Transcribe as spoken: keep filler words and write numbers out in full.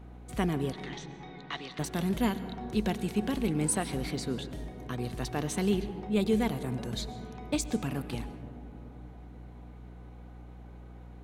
Están abiertas. Abiertas para entrar y participar del mensaje de Jesús. Abiertas para salir y ayudar a tantos. Es tu parroquia.